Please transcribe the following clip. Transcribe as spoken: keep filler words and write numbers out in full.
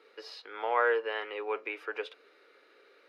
is more than it would be for just